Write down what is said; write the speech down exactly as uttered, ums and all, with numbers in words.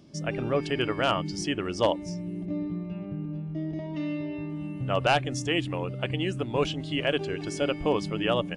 I can rotate it around to see the results. Now back in stage mode, I can use the motion key editor to set a pose for the elephant.